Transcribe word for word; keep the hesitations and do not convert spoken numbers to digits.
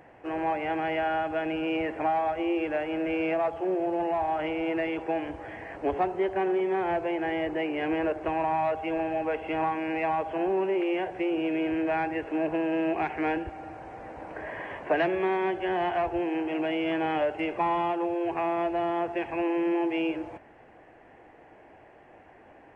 مريم يا بني إسرائيل إني رسول الله إليكم مصدقا لما بين يدي من التوراة ومبشرا برسول يأتي من بعد اسمه أحمد. فلما جاءهم بالبينات قالوا هذا سحر مبين.